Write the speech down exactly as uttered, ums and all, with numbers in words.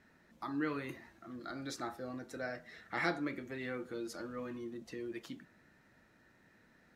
I'm really, I'm, I'm just not feeling it today. I had to make a video because I really needed to, to keep